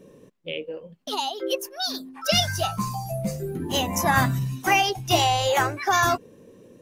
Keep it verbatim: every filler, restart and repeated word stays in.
There you go. Hey, it's me, J J. It's a great day on Coke.